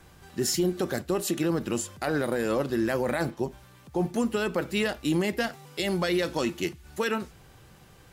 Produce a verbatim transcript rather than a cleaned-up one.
de ciento catorce kilómetros alrededor del lago Ranco, con punto de partida y meta en Bahía Coique. Fueron